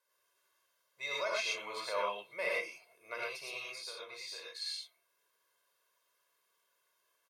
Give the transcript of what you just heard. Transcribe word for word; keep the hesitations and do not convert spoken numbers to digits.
The election was held May nineteen seventy-six.